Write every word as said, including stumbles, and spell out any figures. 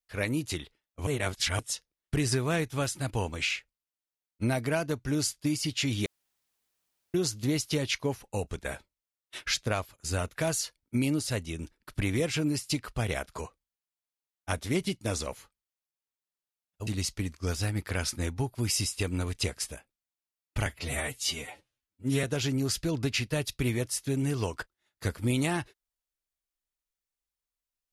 Хранитель Вейравчац призывает вас на помощь. Награда плюс тысяча е, плюс двести очков опыта. Штраф за отказ минус один к приверженности к порядку. Ответить на зов. Увиделись перед глазами красные буквы системного текста. Проклятие! Я даже не успел дочитать приветственный лог, как меня